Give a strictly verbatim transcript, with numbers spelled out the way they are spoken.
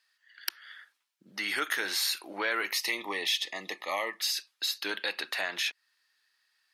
The hookahs were extinguished and the guards stood at attention.